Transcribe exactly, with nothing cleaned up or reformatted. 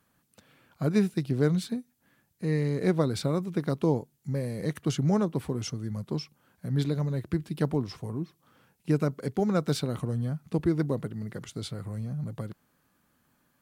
Αντίθετα, η κυβέρνηση ε, έβαλε σαράντα τοις εκατό με έκπτωση μόνο από το φόρο εισοδήματος. Εμείς λέγαμε να εκπίπτει και από όλους τους φόρους. Για τα επόμενα τέσσερα χρόνια, το οποίο δεν μπορεί να περιμένει κάποιος τέσσερα χρόνια να πάρει.